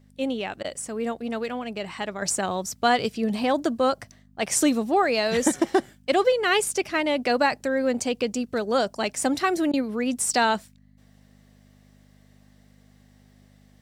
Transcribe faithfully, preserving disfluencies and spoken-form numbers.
any of it. So we don't, you know, we don't want to get ahead of ourselves. But if you inhaled the book like a sleeve of Oreos, it'll be nice to kind of go back through and take a deeper look. Like sometimes when you read stuff,